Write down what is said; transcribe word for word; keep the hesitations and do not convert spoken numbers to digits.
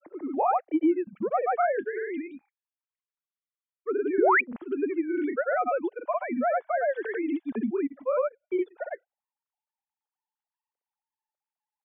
What is vibrating? Simply put, it's